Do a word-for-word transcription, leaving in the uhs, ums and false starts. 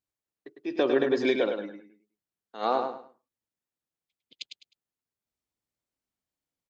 इतनी तगड़ी बिजली कड़की। हाँ